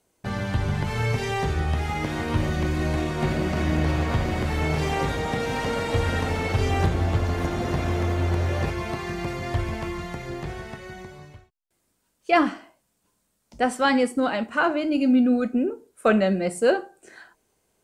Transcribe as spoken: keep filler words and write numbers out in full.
Ja, das waren jetzt nur ein paar wenige Minuten von der Messe.